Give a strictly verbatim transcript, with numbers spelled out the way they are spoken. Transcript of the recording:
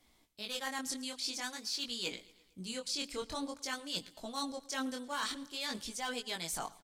에릭 아담스 뉴욕시장은 십이일 뉴욕시 교통국장 및 공원국장 등과 함께 연 기자회견에서